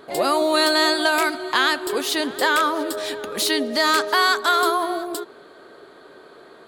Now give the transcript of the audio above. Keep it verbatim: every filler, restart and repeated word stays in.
When will I learn? I push it down, push it down.